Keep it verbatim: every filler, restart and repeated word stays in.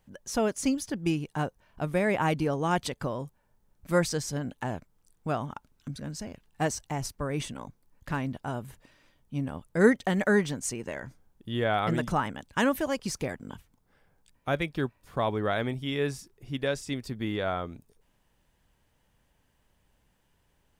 so it seems to be a, a very ideological versus an, uh, well, I'm going to say it, as aspirational kind of, you know, ur- an urgency there. Yeah, I in mean, the climate. I don't feel like he's scared enough. I think you're probably right. I mean, he is. He does seem to be. Um,